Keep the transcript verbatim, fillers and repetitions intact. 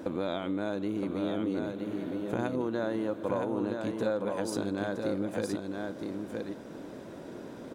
أعماله بيمينه، فهؤلاء يقرؤون كتاب حسناتهم فرد